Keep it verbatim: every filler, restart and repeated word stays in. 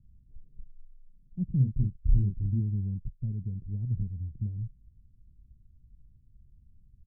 I can't take Kurt to be the one to fight against Robin Hood and his men.